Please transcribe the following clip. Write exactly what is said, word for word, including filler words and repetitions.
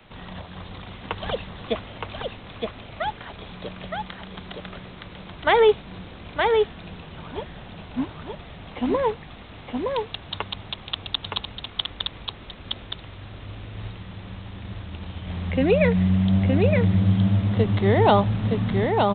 Stick, stick. I got the stick. I got the stick. Miley, Miley. What? What? Come on, come on. Come here, come here. Good girl, good girl.